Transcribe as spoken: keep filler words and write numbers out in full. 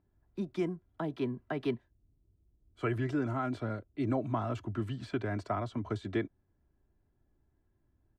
Igen og igen og igen. Så i virkeligheden har han så enormt meget at skulle bevise, da han starter som præsident.